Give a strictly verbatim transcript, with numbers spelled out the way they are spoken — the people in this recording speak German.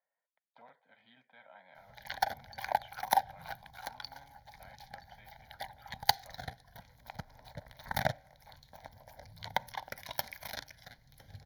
Dort erhielt er eine Ausbildung in Sportarten Turnen, Leichtathletik und Fußball.